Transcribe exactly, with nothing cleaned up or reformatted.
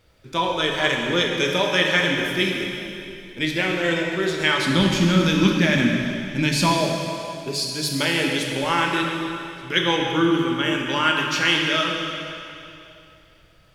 They thought they'd had him licked. They thought they'd had him defeated. And he's down there in that prison house, and don't you know, they looked at him, and they saw this, this man just blinded, big old brute of a man blinded, chained up.